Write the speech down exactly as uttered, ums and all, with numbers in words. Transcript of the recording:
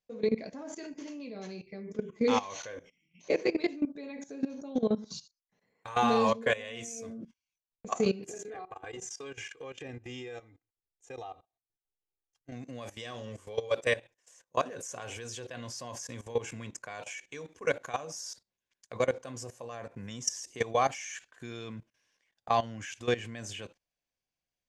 Estou a brincar. Estava a ser um bocadinho irónica, porque Ah, ok. eu tenho mesmo pena que seja tão longe. Ah, Mas, ok, é isso. eh, Ah, sim, isso, adorava. epá, isso hoje, hoje em dia, sei lá, um, um avião, um voo, até. Olha, se às vezes até não são assim voos muito caros. Eu, por acaso, agora que estamos a falar nisso, eu acho que há uns dois meses